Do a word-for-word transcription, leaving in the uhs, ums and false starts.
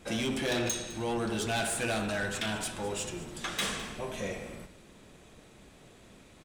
The U-Pin roller does not fit on there, it's not supposed to. Okay.